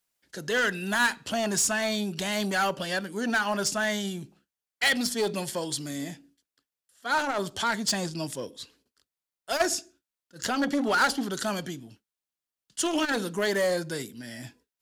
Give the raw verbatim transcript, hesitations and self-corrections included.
Because they're not playing the same game y'all playing. We're not on the same atmosphere with them folks, man. five dollars pocket change with them folks. Us, the coming people, I ask people to coming people. two hundred is a great ass date, man.